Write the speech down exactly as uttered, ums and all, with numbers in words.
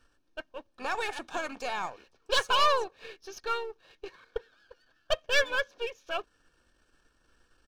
Now we have to put him down. No! So, just go... There must be some...